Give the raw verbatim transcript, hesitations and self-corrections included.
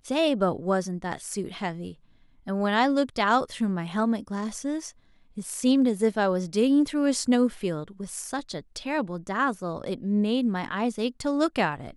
day, but wasn't that suit heavy. And when I looked out through my helmet glasses, it seemed as if I was digging through a snowfield with such a terrible dazzle it made my eyes ache to look at it.